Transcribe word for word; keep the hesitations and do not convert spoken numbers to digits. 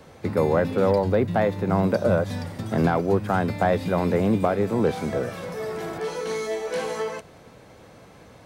We go after all, they passed it on to us, and now we're trying to pass it on to anybody that'll listen to us.